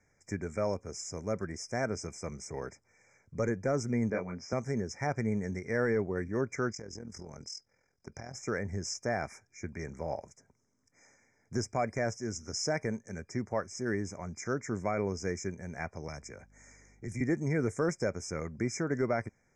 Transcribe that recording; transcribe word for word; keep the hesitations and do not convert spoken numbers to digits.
to develop a celebrity status of some sort, but it does mean that when something is happening in the area where your church has influence, the pastor and his staff should be involved. This podcast is the second in a two-part series on church revitalization in Appalachia. If you didn't hear the first episode, be sure to go back.